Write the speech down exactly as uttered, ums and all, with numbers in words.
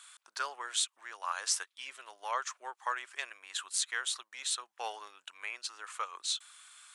The Delawares realized that even a large war party of enemies would scarcely be so bold in the domains of their foes.